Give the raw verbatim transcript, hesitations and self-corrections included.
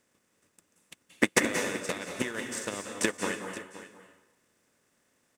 because I'm hearing some different